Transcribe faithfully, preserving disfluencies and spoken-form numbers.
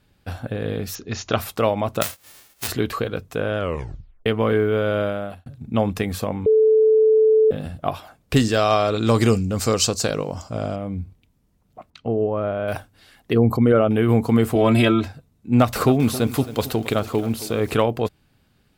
i, i straffdramat där i slutskedet. Det var ju eh, någonting som eh, ja, Pia la grunden för, så att säga då. Eh, och eh, det hon kommer göra nu, hon kommer ju få en hel nations, en fotbollstokennations eh, krav på.